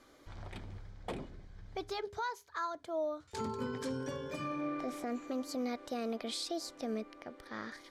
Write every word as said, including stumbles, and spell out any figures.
Mit dem Postauto. Das Sandmännchen hat dir eine Geschichte mitgebracht.